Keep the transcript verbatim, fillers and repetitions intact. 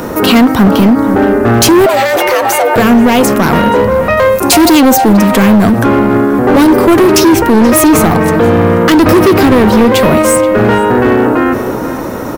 canned pumpkin, two and a half cups of ground rice flour, two tablespoons of dry milk, one quarter teaspoon of sea salt, and a cookie cutter of your choice.